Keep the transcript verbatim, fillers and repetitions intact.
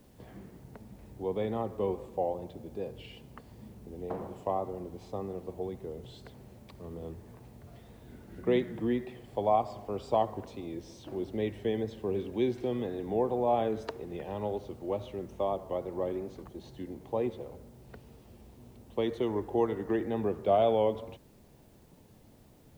will they not both fall into the ditch? In the name of the Father, and of the Son, and of the Holy Ghost. Amen. The great Greek philosopher Socrates was made famous for his wisdom and immortalized in the annals of Western thought by the writings of his student Plato. Plato recorded a great number of dialogues between